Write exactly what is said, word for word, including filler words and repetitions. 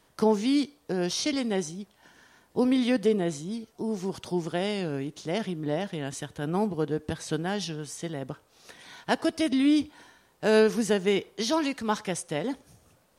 qu'on vit euh, chez les nazis, au milieu des nazis, où vous retrouverez euh, Hitler, Himmler et un certain nombre de personnages euh, célèbres. À côté de lui, euh, vous avez Jean-Luc Marcastel,